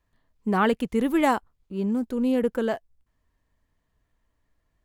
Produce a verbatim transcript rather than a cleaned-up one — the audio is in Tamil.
நாளைக்கு திருவிழா இன்னும் துணி எடுக்கல.